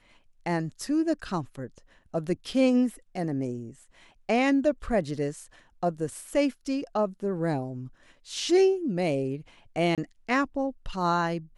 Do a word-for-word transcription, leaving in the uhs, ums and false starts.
and to the comfort of the king's enemies, and the prejudice of the safety of the realm, she made an apple pie